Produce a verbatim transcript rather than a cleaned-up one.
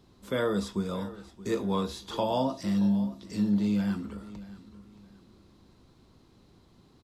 Ferris wheel. It was tall and in diameter.